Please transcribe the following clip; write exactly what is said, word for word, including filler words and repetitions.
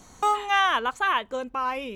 มึงอ่ะรักษาเกินไป